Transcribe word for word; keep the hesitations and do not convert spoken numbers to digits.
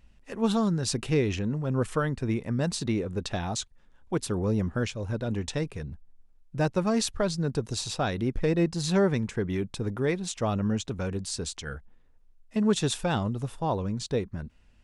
It was on this occasion, when referring to the immensity of the task which Sir William Herschel had undertaken, that the Vice President of the Society paid a deserving tribute to the great astronomer's devoted sister, in which is found the following statement.